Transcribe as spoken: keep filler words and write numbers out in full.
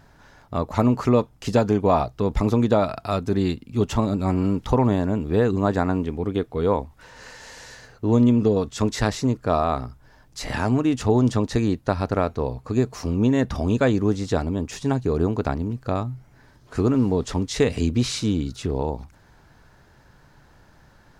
어, 관훈클럽 기자들과 또 방송기자들이 요청한 토론회에는 왜 응하지 않았는지 모르겠고요. 의원님도 정치하시니까 제 아무리 좋은 정책이 있다 하더라도 그게 국민의 동의가 이루어지지 않으면 추진하기 어려운 것 아닙니까? 그거는 뭐 정치의 에이비씨죠.